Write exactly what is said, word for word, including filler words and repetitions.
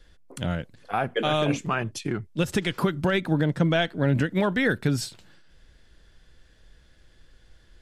All right. I'm going to um, finish mine, too. Let's take a quick break. We're going to come back. We're going to drink more beer because